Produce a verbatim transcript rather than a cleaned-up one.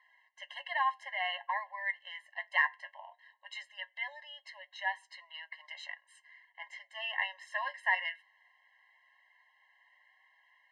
To kick it off today, our word is adaptable, which is the ability to adjust to new conditions. And today I am so excited